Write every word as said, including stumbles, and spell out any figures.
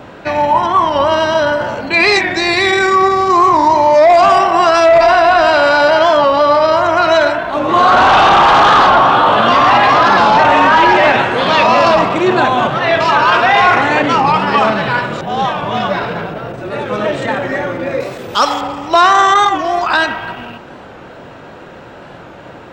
الله أكبر.